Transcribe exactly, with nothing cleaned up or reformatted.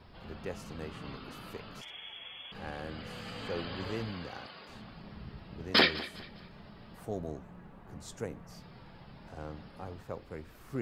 the destination that was fixed. And so within that, within those formal constraints, um, I felt very free.